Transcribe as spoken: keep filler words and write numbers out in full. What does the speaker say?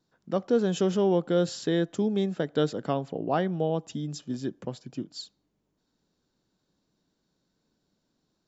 Doctors and social workers say two main factors account for why more teens visit prostitutes.